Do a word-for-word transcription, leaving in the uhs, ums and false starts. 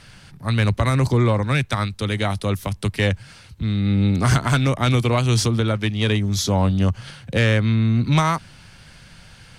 almeno parlando con loro, non è tanto legato al fatto che mh, hanno, hanno trovato il Sol dell'Avvenire in un sogno, ehm, ma